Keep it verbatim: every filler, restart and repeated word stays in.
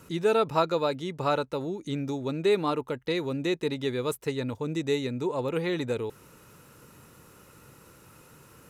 ಇದರ ಭಾಗವಾಗಿ ಭಾರತವು ಇಂದು ಒಂದೇ ಮಾರುಕಟ್ಟೆ ಒಂದೇ ತೆರಿಗೆ ವ್ಯವಸ್ಥೆಯನ್ನು ಹೊಂದಿದೆ ಎಂದು ಅವರು ಹೇಳಿದರು.